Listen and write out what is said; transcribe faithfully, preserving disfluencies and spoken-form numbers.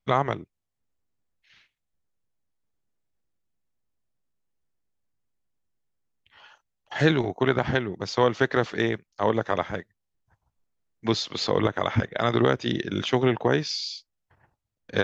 العمل. حلو، كل ده حلو، بس هو الفكرة في ايه؟ اقول لك على حاجة. بص بص اقول لك على حاجة. انا دلوقتي الشغل الكويس